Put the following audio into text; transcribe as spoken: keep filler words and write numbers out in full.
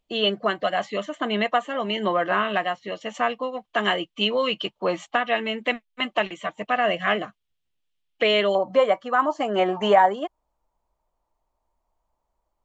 Y en cuanto a gaseosas, también me pasa lo mismo, ¿verdad? La gaseosa es algo tan adictivo y que cuesta realmente mentalizarse para dejarla. Pero, ve, aquí vamos en el día a día.